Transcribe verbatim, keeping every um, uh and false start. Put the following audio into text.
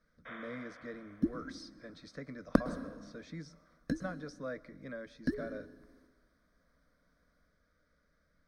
May is getting worse, and she's taken to the hospital. So she's, it's not just like, you know, she's got a